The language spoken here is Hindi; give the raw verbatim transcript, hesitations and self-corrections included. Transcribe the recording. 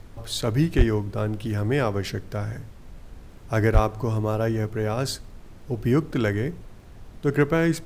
आप सभी के योगदान की हमें आवश्यकता है। अगर आपको हमारा यह प्रयास उपयुक्त लगे तो कृपया इस